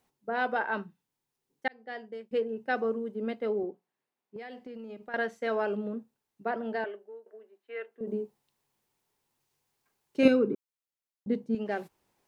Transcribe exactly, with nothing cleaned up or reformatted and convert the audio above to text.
Baba am caggal de heɗi kabaruji météo yaltini parasewal mum baɗngal gooɓuji certuɗi kewɗi duttingal